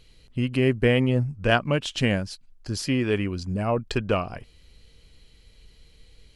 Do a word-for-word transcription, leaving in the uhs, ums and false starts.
He gave Banion that much chance to see that he was now to die.